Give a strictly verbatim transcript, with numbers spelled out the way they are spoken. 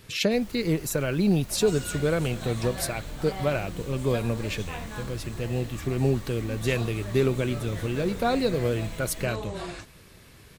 Scenti e sarà l'inizio del superamento del Jobs Act varato dal governo precedente. Poi si è intervenuti sulle multe per le aziende che delocalizzano fuori dall'Italia dopo aver intascato